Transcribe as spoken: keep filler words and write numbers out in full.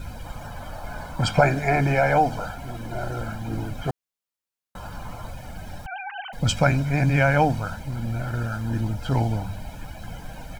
was playing Andy Iova. And, uh, we would was playing Andy Iova. And uh, we would throw